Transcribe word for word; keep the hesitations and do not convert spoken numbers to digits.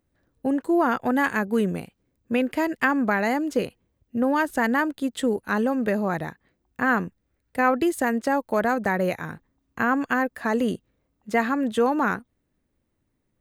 ᱩᱱᱠᱩᱣᱟᱜ ᱚᱱᱟ ᱟᱹᱜᱩᱭ ᱢᱮ, ᱢᱮᱱᱠᱷᱟᱱ ᱟᱢ ᱵᱟᱰᱟᱭᱟᱢ ᱡᱮ ᱱᱚᱶᱟ ᱥᱟᱱᱟᱢ ᱠᱤᱪᱷᱩ ᱟᱞᱚᱢ ᱵᱮᱣᱦᱟᱨᱟ, ᱟᱢ ᱠᱟᱹᱣᱰᱤ ᱥᱟᱧᱪᱟᱣ ᱠᱚᱨᱟᱣ ᱫᱟᱲᱮᱭᱟᱜᱼᱟ ᱟᱢ ᱟᱨ ᱠᱷᱟᱹᱞᱤ ᱡᱟᱦᱟᱸᱢ ᱡᱚᱢ ᱟ ᱾